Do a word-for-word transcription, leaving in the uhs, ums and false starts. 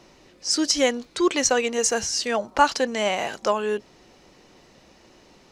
soutiennent toutes les organisations partenaires dans le